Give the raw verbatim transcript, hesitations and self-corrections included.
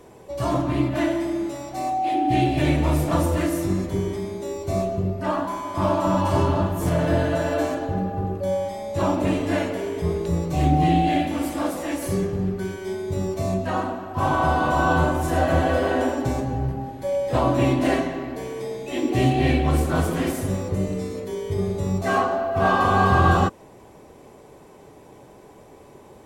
Domine, indiemus nostris, da pace. Domine, indiemus nostris, da pace. Domine, indiemus nostris, da pace.